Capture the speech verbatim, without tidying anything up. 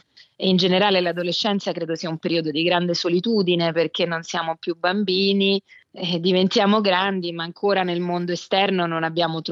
E in generale l'adolescenza credo sia un periodo di grande solitudine, perché non siamo più bambini, eh, diventiamo grandi, ma ancora nel mondo esterno non abbiamo